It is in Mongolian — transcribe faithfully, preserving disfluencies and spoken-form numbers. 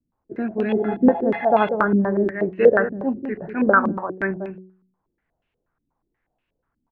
тэр хүрээ бизнес хэлтэй холбооны нэг хэлээр ажлын хөтөлбөр дахин байгуулах байна.